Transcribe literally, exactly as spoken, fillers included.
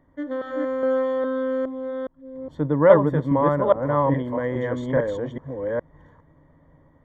So the relative minor now me may um,